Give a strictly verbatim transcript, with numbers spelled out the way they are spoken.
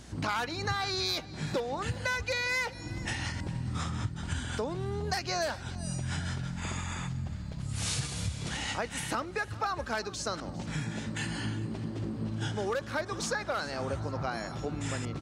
足りない。どんだけどんだけだ。あいつ さんびゃくパーセント も解読したの。もう俺解読したいからね、俺この回ほんまに。